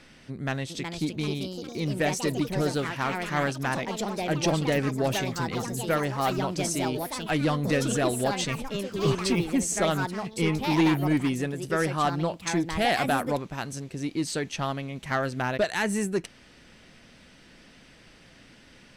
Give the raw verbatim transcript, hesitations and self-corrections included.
managed to managed keep to me keep invested because of how charismatic a John David, a John David Washington is. It's very hard not to see a young Denzel watching, watching his son in lead movies, and it's very hard not to care about Robert Pattinson because he is so charming and charismatic. But as is the